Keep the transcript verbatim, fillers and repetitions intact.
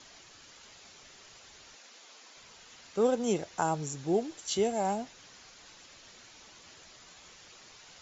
турнир амс бум вчера